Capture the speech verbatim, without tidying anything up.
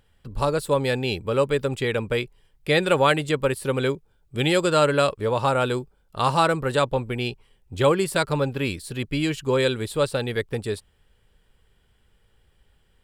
భాగస్వామ్యాన్ని బలోపేతం చేయడంపై కేంద్ర వాణిజ్య, పరిశ్రమలు, వినియోగదారుల వ్యవహారాలు, ఆహారం, ప్రజా పంపిణీ, జౌళి శాఖ మంత్రి శ్రీ పీయూష్ గోయల్ విశ్వాసాన్ని వ్యక్తం చేశారు.